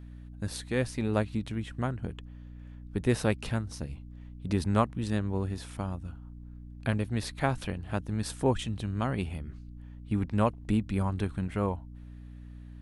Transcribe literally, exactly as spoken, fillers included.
and is scarcely likely to reach manhood. But this I can say, he does not resemble his father, and if Miss Catherine had the misfortune to marry him, he would not be beyond her control.